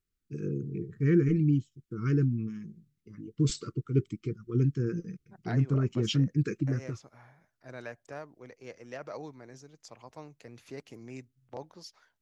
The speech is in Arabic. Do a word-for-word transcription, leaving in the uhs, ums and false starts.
آه، خيال علمي في عالم آه، يعني بوست ابوكاليبتيك كده، ولا انت ولا انت ايوه رايك ايه؟ بس عشان انت اكيد هي لعبتها. ص- انا لعبتها، وال- هي اللعبه اول ما نزلت صراحه كان فيها كميه بوجز